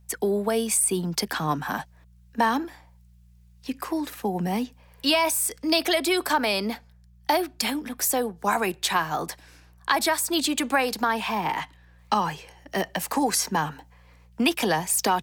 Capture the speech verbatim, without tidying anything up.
always seemed to calm her. Ma'am, you called for me? Yes, Nicola, do come in. Oh, don't look so worried, child. I just need you to braid my hair. Aye, uh, of course, ma'am. Nicola started